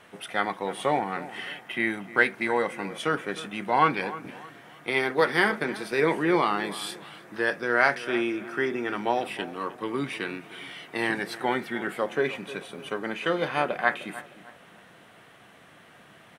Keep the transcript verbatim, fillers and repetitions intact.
chemicals, so on, to break the oil from the surface, debond it. And what happens is they don't realize that they're actually creating an emulsion or pollution, and it's going through their filtration system. So we're going to show you how to actually